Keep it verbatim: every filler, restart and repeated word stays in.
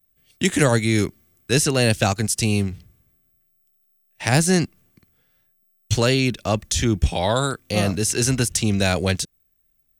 you could argue this Atlanta Falcons team hasn't played up to par, and huh. this isn't this team that went